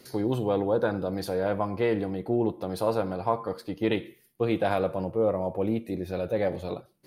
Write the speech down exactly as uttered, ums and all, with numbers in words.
kui usuelu edendamise ja evangeeliumi kuulutamise asemel hakkakski kirik põhitähelepanu pöörama poliitilisele tegevusele.